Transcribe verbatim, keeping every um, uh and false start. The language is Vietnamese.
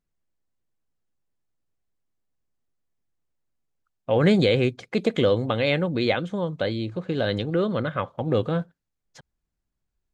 Ủa nếu vậy thì cái chất lượng bằng em nó bị giảm xuống không? Tại vì có khi là những đứa mà nó học không được á,